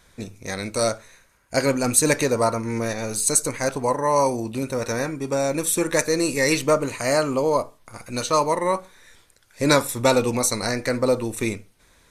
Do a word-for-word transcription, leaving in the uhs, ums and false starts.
يعني انت اغلب الامثله كده بعد ما السيستم حياته بره والدنيا تبقى تمام بيبقى نفسه يرجع تاني يعيش بقى بالحياه اللي هو نشأها بره، هنا في بلده مثلا ايا كان بلده فين.